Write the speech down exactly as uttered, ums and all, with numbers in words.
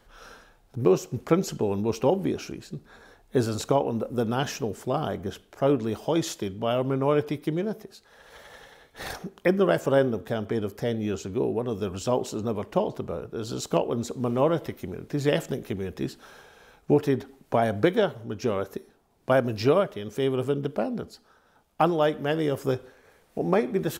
The most principal and most obvious reason is in Scotland the national flag is proudly hoisted by our minority communities. In the referendum campaign of ten years ago, one of the results that's never talked about is that Scotland's minority communities, ethnic communities, voted by a bigger majority, by a majority in favour of independence, unlike many of the what might be described